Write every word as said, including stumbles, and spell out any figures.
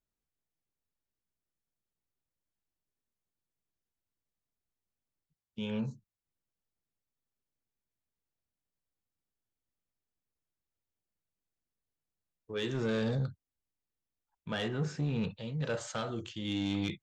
Sim. Pois é. Mas assim, é engraçado que